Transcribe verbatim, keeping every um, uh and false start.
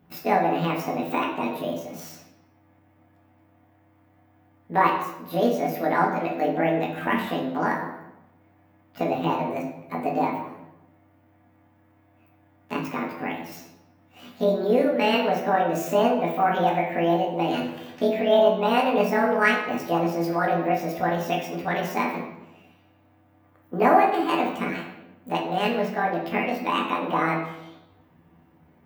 still going to have some effect on Jesus. But Jesus would ultimately bring the crushing blow to the head of the, of the devil. That's God's grace. He knew man was going to sin before he ever created man. He created man in his own likeness, Genesis one and verses twenty-six and twenty-seven. Knowing ahead of time that man was going to turn his back on God,